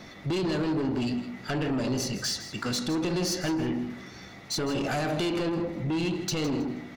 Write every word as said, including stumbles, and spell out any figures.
B level will be one hundred minus six because total is one hundred. So I have taken B ten